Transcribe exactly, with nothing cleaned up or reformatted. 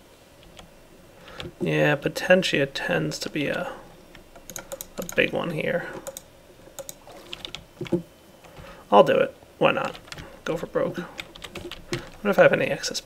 Yeah, Potentia tends to be a, a big one here. I'll do it. Why not? Go for broke. I wonder if I have any excess